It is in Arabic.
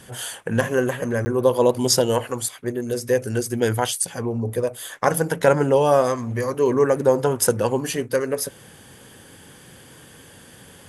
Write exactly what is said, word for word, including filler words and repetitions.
ان احنا اللي احنا بنعمله ده غلط مثلا، لو احنا مصاحبين الناس ديت، الناس دي ما ينفعش تصاحبهم وكده. عارف انت الكلام اللي هو بيقعدوا يقولوا لك ده وانت ما بتصدقهمش، بتعمل نفسك